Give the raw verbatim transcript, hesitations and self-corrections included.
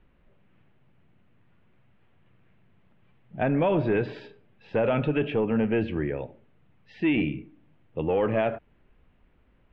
And Moses said unto the children of Israel, See, the Lord hath